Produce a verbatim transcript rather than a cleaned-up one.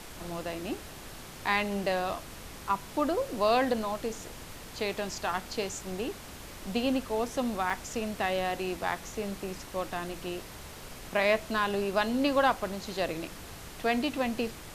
నమోదైనాయి. And అప్పుడు world notice చేయటం start చేసింది. దీనికోసం వ్యాక్సిన్ తయారీ, వ్యాక్సిన్ తీసుకోవటానికి ప్రయత్నాలు ఇవన్నీ కూడా అప్పటి నుంచి జరిగినాయి. Twenty twenty